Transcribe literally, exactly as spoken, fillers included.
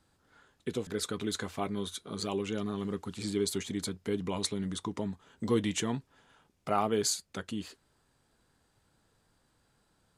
Je to grécko-katolícka farnosť založená len v roku tisícdeväťstoštyridsaťpäť blahoslavným biskupom Gojdičom. Práve z takých